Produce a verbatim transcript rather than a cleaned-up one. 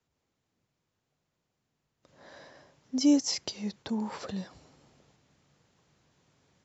детские туфли